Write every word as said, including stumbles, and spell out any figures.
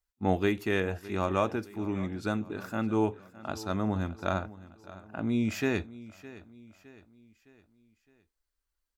موقعی که خیالاتت فرو میریزن بخند و از همه مهمتر همیشه